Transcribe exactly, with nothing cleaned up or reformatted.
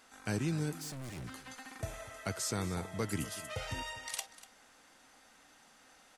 Арина Северинг, Оксана Багрий.